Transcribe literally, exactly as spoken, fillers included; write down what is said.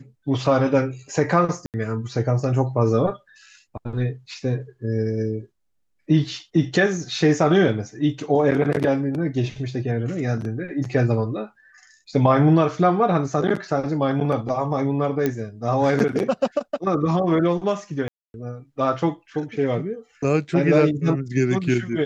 bu sahneden sekans diyeyim yani bu sekanstan çok fazla var. Hani işte e, ilk ilk kez şey sanıyor ya mesela ilk o evrene geldiğinde geçmişteki evrene geldiğinde ilk kez zamanda işte maymunlar falan var hani sanıyor ki sadece maymunlar daha maymunlardayız yani daha o evrede daha böyle olmaz ki diyor. Yani. Daha çok çok şey var diyor. Daha çok yani ilerlememiz gerekiyor diyor.